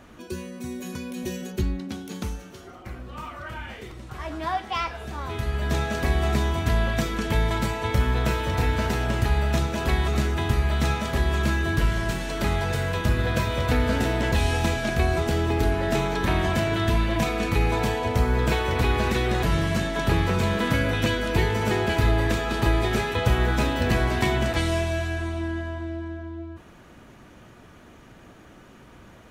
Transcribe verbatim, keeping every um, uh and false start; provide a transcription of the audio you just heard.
I know that song.